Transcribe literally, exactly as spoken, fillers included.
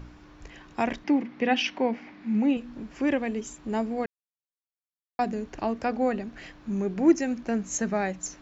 артур пирожков мы вырвались на волю падают алкоголем мы будем танцевать